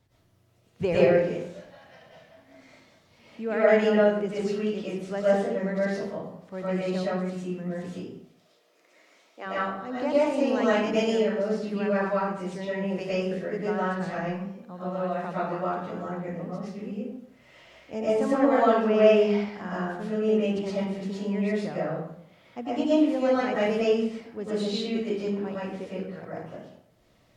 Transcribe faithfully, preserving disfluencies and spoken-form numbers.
There it is. You already know that this week is blessed and merciful, for they shall receive mercy. Now, I'm guessing like many or most of you, I've walked this journey of faith for a good long time, although I've probably walked it longer than most of you. And, and somewhere along the way, uh, for me maybe ten, fifteen years ago, I began to feel like my faith was a shoe that didn't quite fit correctly.